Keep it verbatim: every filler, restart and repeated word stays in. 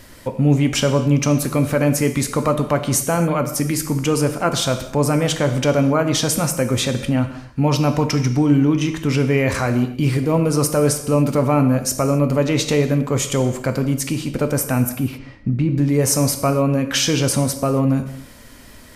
Mówi przewodniczący Konferencji Episkopatu Pakistanu arcybiskup Joseph Arshad po zamieszkach w Jaranwali szesnastego sierpnia. Można poczuć ból ludzi, którzy wyjechali. Ich domy zostały splądrowane, spalono dwadzieścia jeden kościołów katolickich i protestanckich. Biblie są spalone, krzyże są spalone.